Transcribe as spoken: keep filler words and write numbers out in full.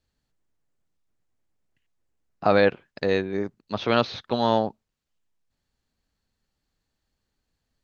A ver, eh, más o menos como